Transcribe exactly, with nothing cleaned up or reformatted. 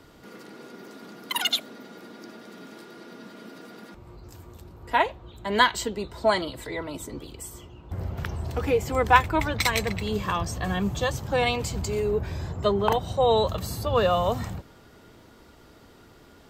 Okay, and that should be plenty for your mason bees. Okay, so we're back over by the bee house, and I'm just planning to do the little hole of soil